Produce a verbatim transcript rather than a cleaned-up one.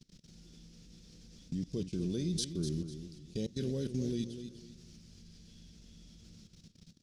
You put your lead screw, can't get away from the lead screw.